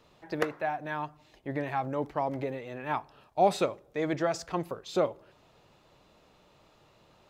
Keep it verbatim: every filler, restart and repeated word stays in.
Activate that now, you're going to have no problem getting it in and out. Also, they've addressed comfort. So